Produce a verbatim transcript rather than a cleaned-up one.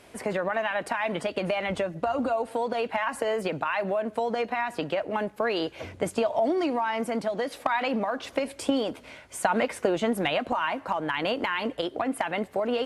Because you're running out of time to take advantage of BOGO full-day passes. You buy one full-day pass, you get one free. This deal only runs until this Friday, March fifteenth. Some exclusions may apply. Call nine eight nine, eight one seven, four eight